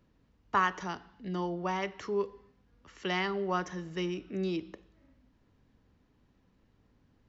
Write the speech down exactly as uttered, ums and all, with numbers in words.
but know when to find what they need.